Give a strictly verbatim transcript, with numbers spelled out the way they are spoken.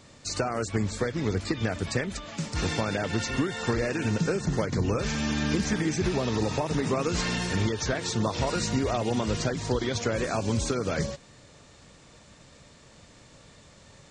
Star has been threatened with a kidnap attempt. We'll find out which group created an earthquake alert, introduce you to one of the Lobotomy Brothers, and hear tracks from the hottest new album on the Take forty Australia album survey.